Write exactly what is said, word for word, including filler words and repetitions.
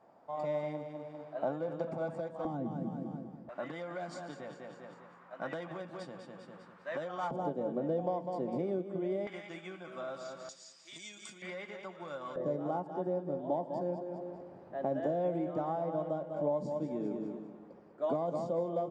came and lived a perfect life, and they arrested him, and they whipped him, they laughed at him, and they mocked him. He who created the universe, he who created the world, they laughed at him and mocked him, and there he died on that cross for you. God so loved